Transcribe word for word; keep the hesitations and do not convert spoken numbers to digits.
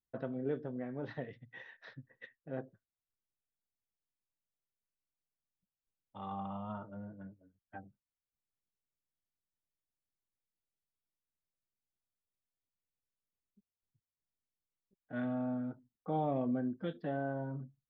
ทำงานเริ่มทำงานเมื่อไหร่เอออ๋อเออเออเออครับเออก็มันก็จะ